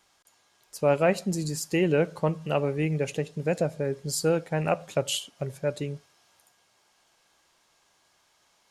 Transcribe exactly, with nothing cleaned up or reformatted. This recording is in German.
Zwar erreichten sie die Stele, konnten aber wegen der schlechten Wetterverhältnisse keinen Abklatsch anfertigen.